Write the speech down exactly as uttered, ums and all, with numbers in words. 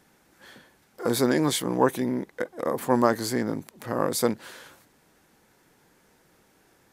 as an Englishman working uh, for a magazine in Paris, and